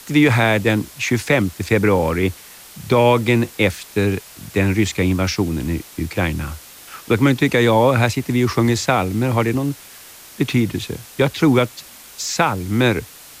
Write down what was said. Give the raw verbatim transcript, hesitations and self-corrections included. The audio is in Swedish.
vi ju här den tjugofemte februari, dagen efter den ryska invasionen i Ukraina. Och då kan man ju tycka, ja, här sitter vi och sjunger psalmer. Har det någon betydelse? Jag tror att psalmer